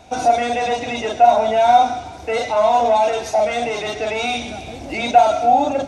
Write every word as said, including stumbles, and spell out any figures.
ਸਮੇਂ ਦੇ ਵਿੱਚ ਵੀ ਜਿੱਤਾਂ ਹੋਈਆਂ ਤੇ ਆਉਣ ਵਾਲੇ ਸਮੇਂ ਦੇ ਵਿੱਚ ਵੀ ਜੀ ਦਾ ਪੂਰਨ